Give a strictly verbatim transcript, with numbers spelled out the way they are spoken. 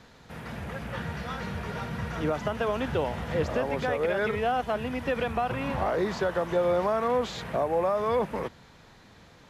Y bastante bonito. Estética y creatividad al límite, Brent Barry. Ahí se ha cambiado de manos, ha volado.